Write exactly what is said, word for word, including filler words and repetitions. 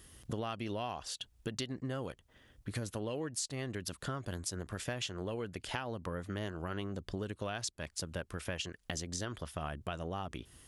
The lobby lost, but didn't know it, because the lowered standards of competence in the profession lowered the caliber of men running the political aspects of that profession as exemplified by the lobby.